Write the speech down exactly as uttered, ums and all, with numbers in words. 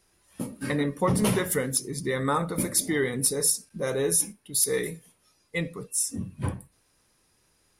An important difference is the amount of experiences, that is to say, inputs.